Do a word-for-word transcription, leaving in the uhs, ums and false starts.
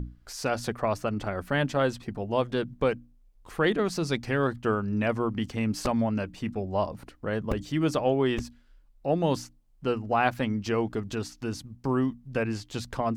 success across that entire franchise. People loved it, but Kratos as a character never became someone that people loved, right? Like, he was always almost the laughing joke of just this brute that is just constantly